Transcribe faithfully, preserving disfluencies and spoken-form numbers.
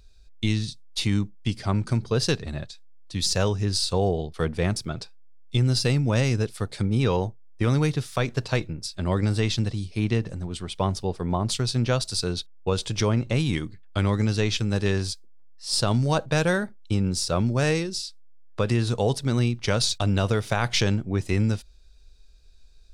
is to become complicit in it, to sell his soul for advancement. In the same way that for Camille, the only way to fight the Titans, an organization that he hated and that was responsible for monstrous injustices, was to join Ayug, an organization that is somewhat better in some ways, but is ultimately just another faction within the